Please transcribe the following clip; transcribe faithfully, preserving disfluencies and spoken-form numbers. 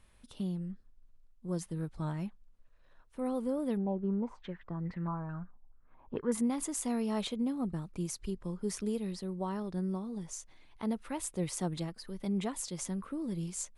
came, was the reply, for although there may be mischief done tomorrow, it was necessary I should know about these people whose leaders are wild and lawless, and oppress their subjects with injustice and cruelties.